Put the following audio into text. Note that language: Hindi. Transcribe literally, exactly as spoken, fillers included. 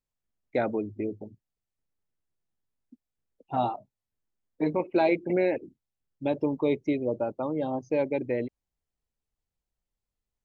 क्या बोलती हो तुम? हाँ, देखो फ्लाइट में मैं तुमको एक चीज बताता हूँ, यहाँ से अगर दिल्ली